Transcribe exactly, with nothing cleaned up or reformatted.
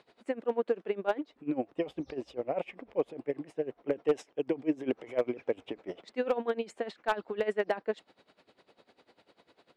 Îți împrumuturi prin bănci? Nu, eu sunt pensionar și nu pot să-mi permit să le plătesc dobânzile pe care le percepești. Știu românii să-și calculeze dacă își